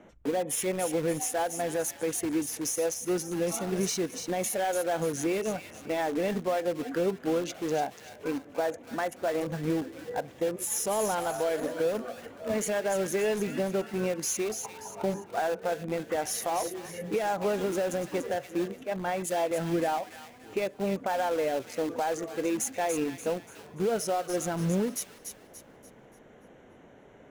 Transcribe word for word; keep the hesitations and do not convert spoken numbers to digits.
Agradecendo ao governo do estado mais as parcerias de sucesso dos milhões sendo investidos. Na estrada da Roseira, né, a grande borda do campo hoje, que já tem quase mais de quarenta mil habitantes só lá na borda do campo. Então, a estrada da Roseira ligando ao Pinheiro Seco com o pavimento de asfalto e a rua José Zanqueta Filho, que é mais área rural, que é com um paralelo, que são quase três quilômetros. Então, duas obras há muito